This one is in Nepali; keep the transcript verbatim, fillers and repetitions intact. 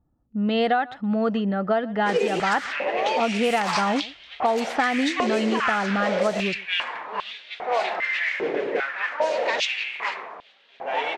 मेरठ, मोदीनगर, गाजियाबाद, अघेरा गाउँ, कौसानी, नैनीतालमा गरिएको